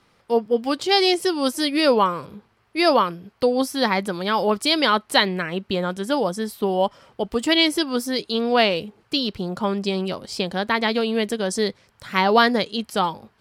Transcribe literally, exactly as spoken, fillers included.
我我不确定是不是越往越往都市还怎么样，我今天没有要站哪一边哦，只是我是说我不确定是不是因为地坪空间有限，可是大家又因为这个是台湾的一种